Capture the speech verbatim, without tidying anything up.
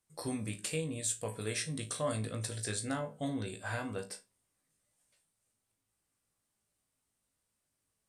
Kumbikani's population declined until it is now only a hamlet.